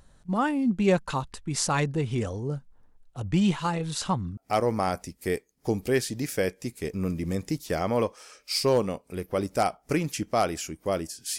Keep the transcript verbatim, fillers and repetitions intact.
Mine be a cot beside the hill, a beehive's hum. Aromatiche, compresi i difetti che, non dimentichiamolo, sono le qualità principali sui quali si